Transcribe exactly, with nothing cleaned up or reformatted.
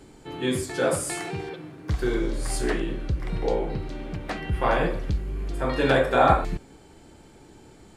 use just two, three, four, five, something like that.